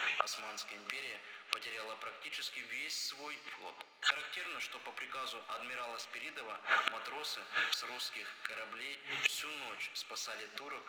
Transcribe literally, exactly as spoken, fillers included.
Османская империя потеряла практически весь свой флот. Характерно, что по приказу адмирала Спиридова матросы с русских кораблей всю ночь спасали турок